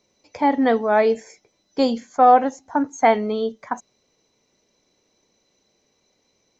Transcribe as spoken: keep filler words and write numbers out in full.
Cernywiaid, geuffordd, pontsenni, castell.